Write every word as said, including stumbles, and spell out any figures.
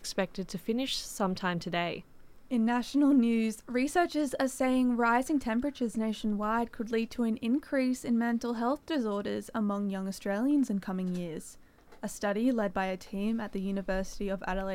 expected to finish sometime today. In national news, researchers are saying rising temperatures nationwide could lead to an increase in mental health disorders among young Australians in coming years. A study led by a team at the University of Adelaide